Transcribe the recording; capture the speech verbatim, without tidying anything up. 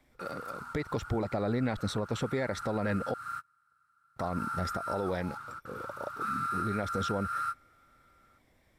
pitkospuulla tällä Linnanaisten suolla. Tuossa on vieressä tällainen näistä alueen Linnanaisten suon